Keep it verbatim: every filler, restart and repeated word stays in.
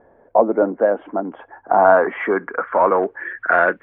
other investments uh, should follow. Uh,